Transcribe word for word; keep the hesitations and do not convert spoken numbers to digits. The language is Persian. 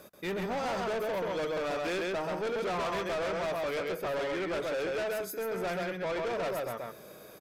اینها اهداف آموزش کننده تحول جهانی برای موفقیت فراگیر بشری در سیستم زمینی پایدار هستند.